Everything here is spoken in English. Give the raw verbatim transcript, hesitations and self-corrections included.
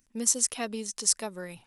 Missus Kebby's discovery.